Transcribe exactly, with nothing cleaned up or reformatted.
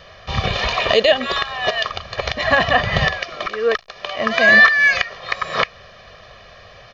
How you doing? You look insane.